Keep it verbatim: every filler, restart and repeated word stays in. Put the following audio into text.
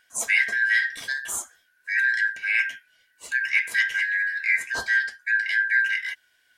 Zweite Weltkriegs wurde der Park für Kräfte Kanülen aufgestellt und ein Bügeleisen.